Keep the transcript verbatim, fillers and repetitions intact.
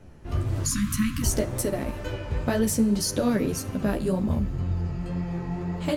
So take a step today by listening to stories about your mom.